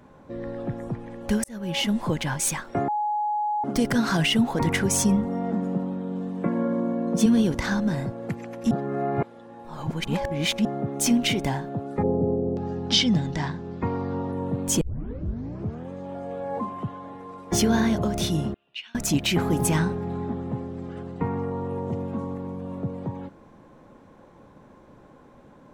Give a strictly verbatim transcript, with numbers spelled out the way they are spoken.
都在为生活着想，对更好生活的初心。因为有他们，而我是精致的、智能的、简 U I O T 超级智慧家。